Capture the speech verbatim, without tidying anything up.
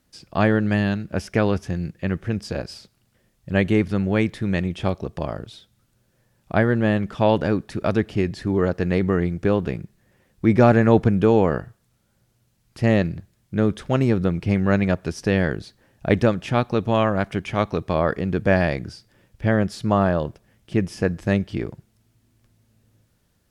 Iron Man, a skeleton, and a princess, and I gave them way too many chocolate bars. Iron Man called out to other kids who were at the neighboring building, "We got an open door." Ten, no, twenty of them came running up the stairs. I dumped chocolate bar after chocolate bar into bags. Parents smiled. Kids said thank you.